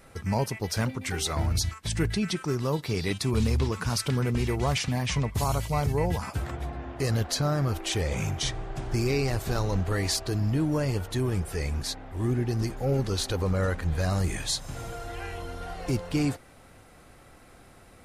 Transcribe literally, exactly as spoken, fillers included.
with multiple temperature zones strategically located to enable a customer to meet a Rush national product line rollout. In a time of change, the A F L embraced a new way of doing things rooted in the oldest of American values. It gave